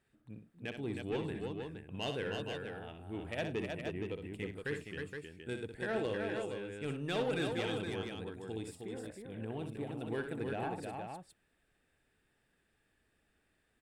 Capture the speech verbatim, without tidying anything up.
Nepalese woman, a mother, a mother uh, who hadn't been Hindu but became Christian. The, the parallel is, you know, no one is beyond the work of the Holy Spirit. No one's beyond the work of the gospel.